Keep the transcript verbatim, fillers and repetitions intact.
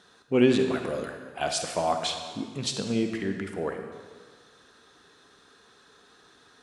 "What is it, my brother?" asked the fox, who instantly appeared before him.